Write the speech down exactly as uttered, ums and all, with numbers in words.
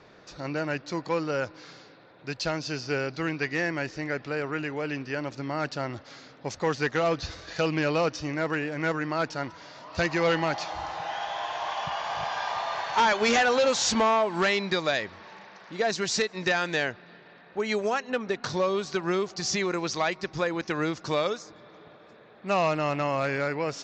And then I took all the, the chances uh, during the game. I think I played really well in the end of the match, and of course the crowd helped me a lot in every in every match, and thank you very much. All right, we had a little small rain delay. You guys were sitting down there. Were you wanting them to close the roof to see what it was like to play with the roof closed? No, no, no. I, I was